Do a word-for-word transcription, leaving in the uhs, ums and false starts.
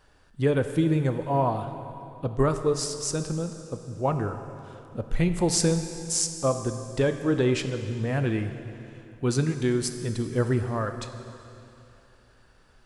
Yet a feeling of awe, a breathless sentiment of wonder, a painful sense of the degradation of humanity was introduced into every heart.